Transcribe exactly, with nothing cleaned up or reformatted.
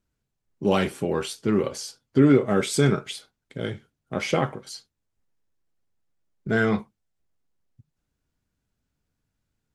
life force through us, through our centers, okay, our chakras. Now,